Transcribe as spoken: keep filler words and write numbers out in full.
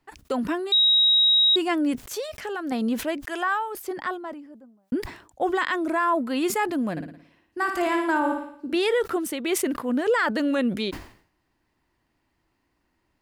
दंफांनि सिगांनि थि खालामनायनिफ्राय गोलावसिन आलमारि होदोंमोन, अब्ला आं राव गैयै जादोंमोन। नाथाय आंनाव बे रोखोमसे बेसेनखौनो लादोंमोन बि।